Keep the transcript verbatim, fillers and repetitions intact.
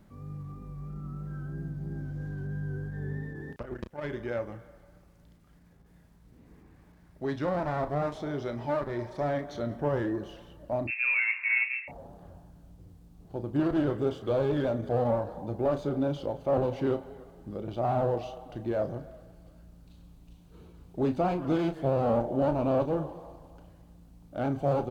We pray together. We join our voices in hearty thanks and praise on for the beauty of this day and for the blessedness of fellowship that is ours together. We thank Thee for one another and for the